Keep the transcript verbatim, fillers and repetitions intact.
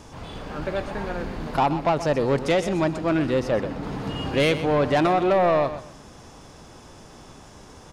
Compulsory వాడు చేసిన మంచి పనులు చేశాడు. రేపు జనవరిలో